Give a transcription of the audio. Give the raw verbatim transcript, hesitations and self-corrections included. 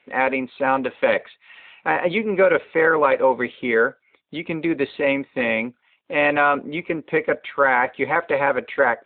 adding sound effects. Uh, you can go to Fairlight over here. You can do the same thing, and um, you can pick a track. You have to have a track